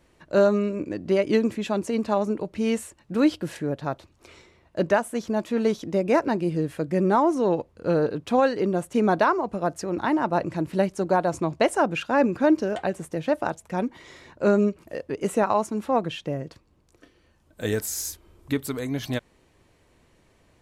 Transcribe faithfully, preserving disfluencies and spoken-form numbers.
ähm, der irgendwie schon zehntausend O Ps durchgeführt hat. Dass sich natürlich der Gärtnergehilfe genauso äh, toll in das Thema Darmoperationen einarbeiten kann, vielleicht sogar das noch besser beschreiben könnte, als es der Chefarzt kann, ähm, ist ja außen vor gestellt. Jetzt gibt es im Englischen ja